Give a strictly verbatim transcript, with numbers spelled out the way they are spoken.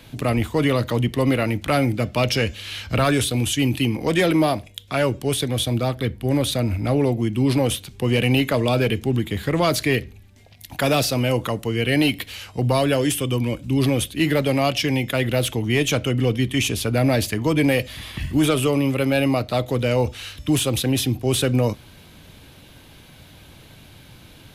upravnih odjela kao diplomirani pravnik, dapače radio sam u svim tim odjelima, a evo posebno sam dakle ponosan na ulogu i dužnost povjerenika Vlade Republike Hrvatske, kada sam evo kao povjerenik obavljao istodobno dužnost i gradonačelnika i gradskog vijeća. To je bilo dvije tisuće sedamnaeste. godine u izazovnim vremenima, tako da evo tu sam se mislim posebno